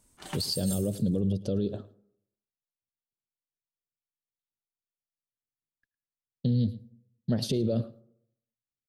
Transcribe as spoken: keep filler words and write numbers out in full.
بس يعني عرفني برضه الطريقة. امم محشي ايه بقى؟